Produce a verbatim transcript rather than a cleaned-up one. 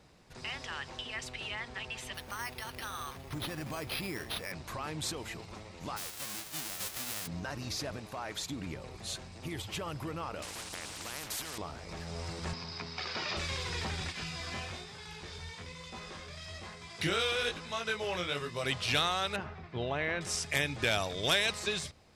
And on E S P N ninety-seven point five dot com. Presented by Cheers and Prime Social. Live from the E S P N ninety-seven point five studios. Here's John Granato and Lance Zierlein. Good Monday morning, everybody. John, Lance, and Del. Lance is